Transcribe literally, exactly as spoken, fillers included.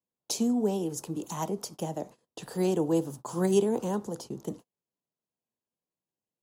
two waves can be added together to create a wave of greater amplitude than